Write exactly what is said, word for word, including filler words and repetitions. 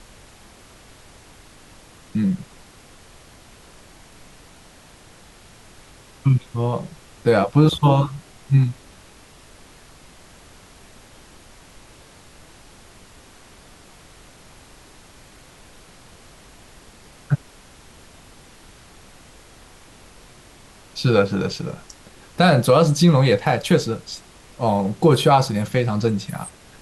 嗯，不是说，对啊，不是说，嗯，是的，是的，是的，但主要是金融业态确实，嗯，过去二十年非常挣钱啊。